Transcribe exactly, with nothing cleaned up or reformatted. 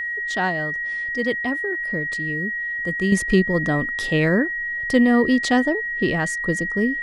Child, did it ever occur to you that these people don't care to know each other? He asked quizzically.